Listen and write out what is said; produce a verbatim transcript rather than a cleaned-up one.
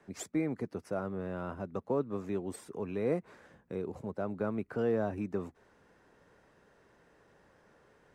נספים כתוצאה מההדבקות בווירוס עולה, וכמותם גם מקרי ההידבקות.